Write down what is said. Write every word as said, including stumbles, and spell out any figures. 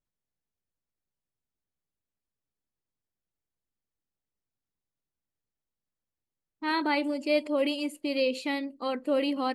हाँ भाई, मुझे थोड़ी इंस्पिरेशन और थोड़ी और